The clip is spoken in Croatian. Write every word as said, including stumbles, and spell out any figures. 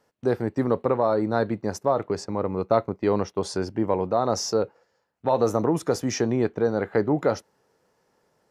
definitivno prva i najbitnija stvar koju se moramo dotaknuti je ono što se zbivalo danas. Valdas Dambrauskas više nije trener Hajduka.